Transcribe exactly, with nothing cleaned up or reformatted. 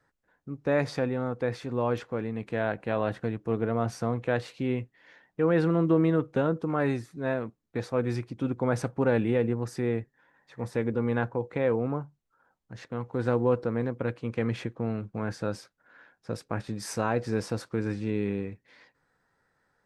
um teste ali, um teste lógico ali, né? Que é, a- que é a lógica de programação, que acho que eu mesmo não domino tanto, mas, né, o pessoal diz que tudo começa por ali, ali você, você consegue dominar qualquer uma. Acho que é uma coisa boa também, né, para quem quer mexer com, com essas, essas partes de sites, essas coisas de